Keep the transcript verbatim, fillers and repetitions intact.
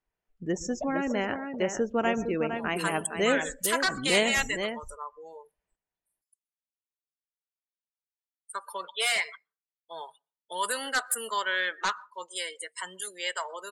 this is where I'm at, this is what I'm doing, I have this, this, this, this. 거기에 어, 얼음 같은 거를 막 거기에 이제 반죽 위에다 얼음